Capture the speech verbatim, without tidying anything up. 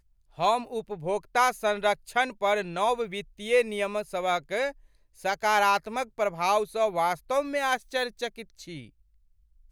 हम उपभोक्ता संरक्षण पर नव वित्तीय नियमसभक सकारात्मक प्रभावसँ वास्तवमे आश्चर्यचकित छी।